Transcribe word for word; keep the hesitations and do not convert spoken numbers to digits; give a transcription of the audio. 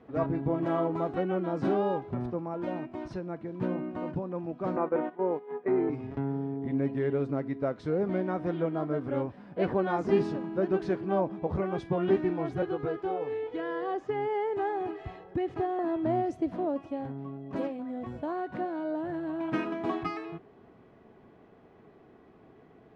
Αγάπη πονάω, μαθαίνω να ζω. Αυτό μαλά σε ένα κενό. Τον πόνο μου κάνω αδερφό. Είναι καιρός να κοιτάξω, εμένα θέλω να με βρω. Έχω να ζήσω, δεν το ξεχνώ. Ο χρόνος πολύτιμος, δεν το πετώ. Για σένα πέφταμε στη φωτιά και νιώθα καλά.